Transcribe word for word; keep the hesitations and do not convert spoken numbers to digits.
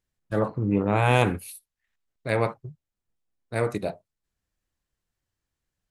Lewat sembilan. Lewat, lewat tidak?